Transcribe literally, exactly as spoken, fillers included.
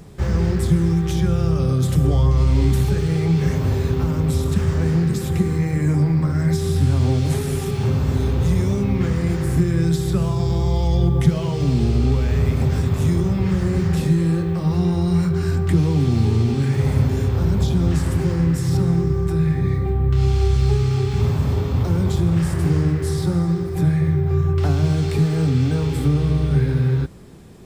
Just one thing, I'm starting to scare myself. You make this all go away. You make it all go away. I just want something. I just want something I can never have.